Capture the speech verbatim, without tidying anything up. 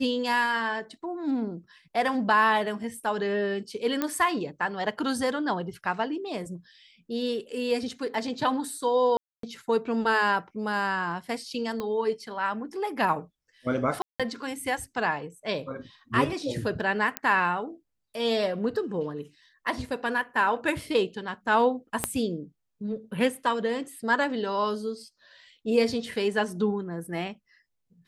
tinha, tipo, um... Era um bar, era um restaurante. Ele não saía, tá? Não era cruzeiro, não. Ele ficava ali mesmo. E, e a gente, a gente almoçou, a gente foi para uma, pra uma festinha à noite lá, muito legal. Olha, bacana. De conhecer as praias. É. Olha, aí a gente bom. Foi para Natal. É, muito bom ali. A gente foi para Natal, perfeito. Natal, assim, restaurantes maravilhosos. E a gente fez as dunas, né?